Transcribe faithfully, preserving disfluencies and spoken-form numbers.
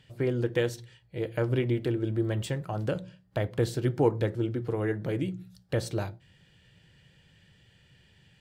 fail the test, every detail will be mentioned on the type test report that will be provided by the test lab.